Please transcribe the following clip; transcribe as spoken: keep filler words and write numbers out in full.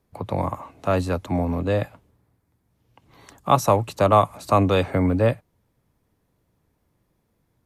ことが大事だと思うので、朝起きたらスタンド エフエム で